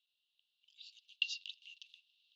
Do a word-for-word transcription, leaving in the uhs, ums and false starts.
Охотники за предметами.